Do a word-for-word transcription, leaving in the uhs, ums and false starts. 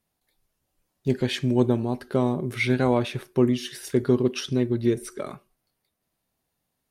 "Jakaś młoda matka wżerała się w policzki swego rocznego dziecka."